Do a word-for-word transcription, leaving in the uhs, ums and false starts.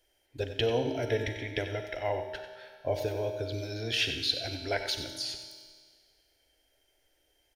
The Dome identity developed out of their work as musicians and blacksmiths.